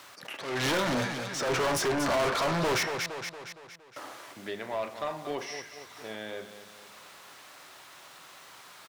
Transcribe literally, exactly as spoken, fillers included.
Tutabilecek mi? Sen şu an senin arkan boş. Benim arkam boş. Ee,